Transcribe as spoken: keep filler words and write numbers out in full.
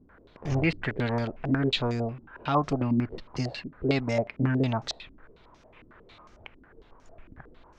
In this tutorial, I will show you how to do this playback in Linux.